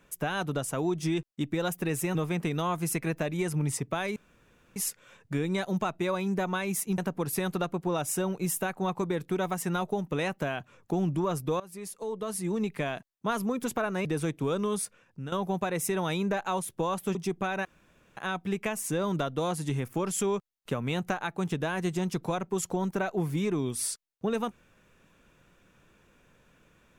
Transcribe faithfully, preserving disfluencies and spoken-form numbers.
Estado da Saúde e pelas trezentas e noventa e nove secretarias municipais, ganha um papel ainda mais. cinquenta por cento da população está com a cobertura vacinal completa, com duas doses ou dose única. Mas muitos paranaenses de dezoito anos não compareceram ainda aos postos de para a aplicação da dose de reforço, que aumenta a quantidade de anticorpos contra o vírus. Um levantamento